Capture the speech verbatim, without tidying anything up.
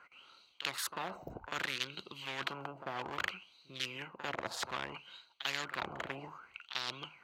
Dosbarth yr un fod yn fawr ni o'r ysgol ail ganrif am